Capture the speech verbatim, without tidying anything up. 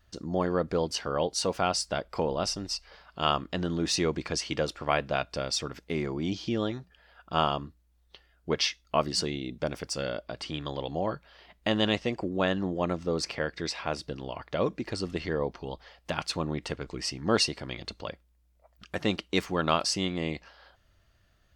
Moira builds her ult so fast, that Coalescence, um, and then Lucio because he does provide that uh, sort of A O E healing, um, which obviously benefits a, a team a little more. And then I think when one of those characters has been locked out because of the hero pool, that's when we typically see Mercy coming into play. I think if we're not seeing a